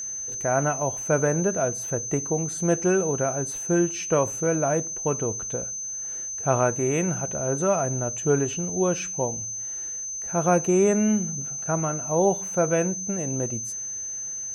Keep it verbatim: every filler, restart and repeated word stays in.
Gerne auch verwendet als Verdickungsmittel oder als Füllstoff für Leitprodukte. Carrageen hat also einen natürlichen Ursprung. Carrageen kann man auch verwenden in Medizin.